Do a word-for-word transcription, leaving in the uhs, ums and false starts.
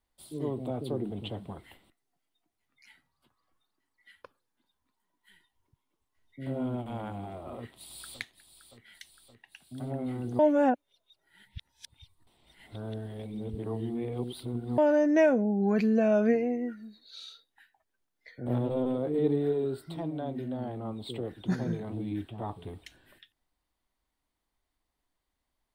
So that's already been checkmarked. Uh, let's, uh, go that. And then we wanna know what love is. Uh, it is ten ninety-nine on the strip, depending on who you talk to.